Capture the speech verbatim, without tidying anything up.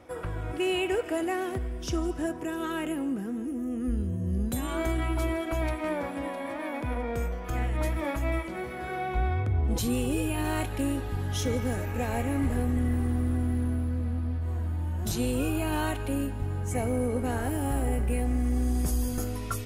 వేడుకల శుభ ప్రారంభం జేఆర్టీ శుభ ప్రారంభం జేఆర్టీ సౌభాగ్యం